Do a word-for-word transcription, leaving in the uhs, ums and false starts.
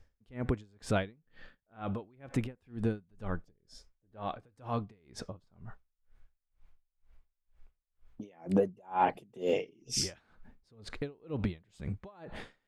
camp, which is exciting. Uh, but we have to get through the, the dark days, the dog, the dog days of summer. Yeah, the dark days. Yeah, so it's, it'll, it'll be interesting. But